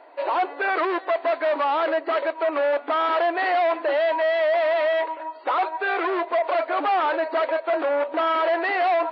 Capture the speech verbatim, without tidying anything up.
संत रूप भगवान जगत नू तारने आउंदे ने, संत रूप भगवान जगत नू तारने